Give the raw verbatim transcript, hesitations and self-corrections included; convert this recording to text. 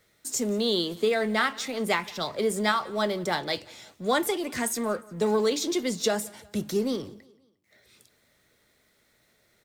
To me, they are not transactional. It is not one and done. Like once I get a customer, the relationship is just beginning.